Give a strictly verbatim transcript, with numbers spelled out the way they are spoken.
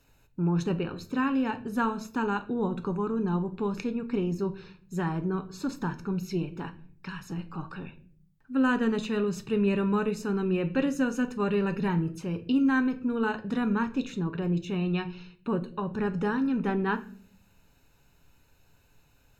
Možda bi Australija zaostala u odgovoru na ovu posljednju krizu zajedno s ostatkom svijeta, kazao je Coker. Vlada na čelu s premijerom Morrisonom je brzo zatvorila granice i nametnula dramatična ograničenja pod opravdanjem da na